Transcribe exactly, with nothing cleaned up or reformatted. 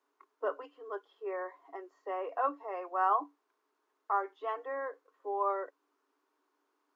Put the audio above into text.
But we can look here and say, okay, well, our gender for